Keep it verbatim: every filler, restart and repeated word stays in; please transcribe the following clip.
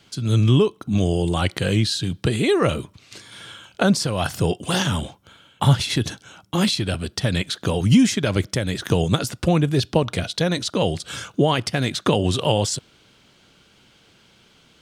and look more like a superhero. And so I thought, wow, I should I should have a ten X goal. You should have a ten X goal. And that's the point of this podcast, ten X goals. Why ten X goals are so